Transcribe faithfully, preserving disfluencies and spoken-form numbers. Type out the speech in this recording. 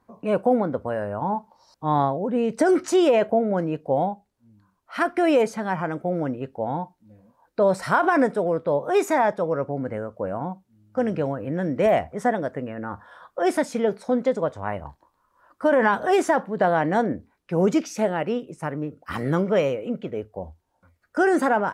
예, 공무원도 보여요. 어, 우리 정치에 공무원이 있고, 학교에 생활하는 공무원이 있고, 또 사업하는 쪽으로 또 의사 쪽으로 보면 되겠고요. 그런 경우가 있는데, 이 사람 같은 경우는 의사 실력 손재주가 좋아요. 그러나 의사 보다가는 교직 생활이 이 사람이 맞는 거예요. 인기도 있고. 그런 사람은